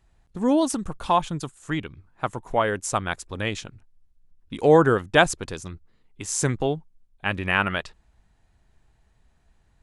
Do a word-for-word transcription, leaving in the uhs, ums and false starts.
The rules and precautions of freedom have required some explanation. The order of despotism is simple and inanimate.